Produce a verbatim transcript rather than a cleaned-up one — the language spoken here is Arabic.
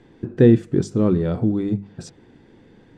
التيف بأستراليا هو